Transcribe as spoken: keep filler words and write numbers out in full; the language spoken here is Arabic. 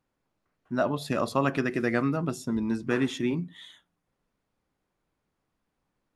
لا بص، هي أصالة كده كده جامدة، بس بالنسبة لي شيرين.